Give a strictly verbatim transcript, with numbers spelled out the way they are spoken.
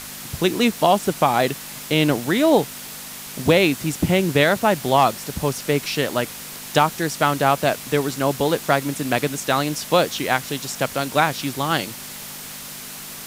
completely falsified in real ways. He's paying verified blogs to post fake shit. Like, doctors found out that there was no bullet fragments in Megan Thee Stallion's foot. She actually just stepped on glass. She's lying.